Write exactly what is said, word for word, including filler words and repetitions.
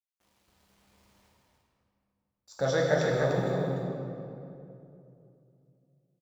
Скажи, как их зовут?